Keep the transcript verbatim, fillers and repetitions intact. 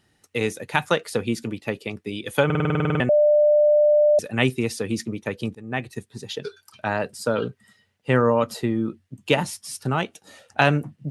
is a Catholic, so he's going to be taking the affirmative, and an atheist, so he's going to be taking the negative position. Uh, so here are our two guests tonight. Um,